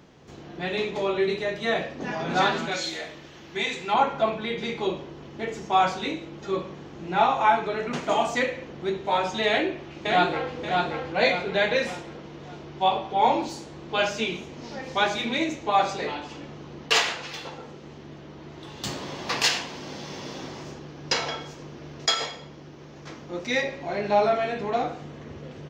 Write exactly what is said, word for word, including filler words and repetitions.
मैंने इनको ऑलरेडी क्या किया है, ब्लांच कर दिया है, means not completely cooked, it's partially cooked. Now I am going to toss it with parsley and garlic, right? So that is Pommes persil. Persil means parsley. Okay, oil डाला मैंने थोड़ा,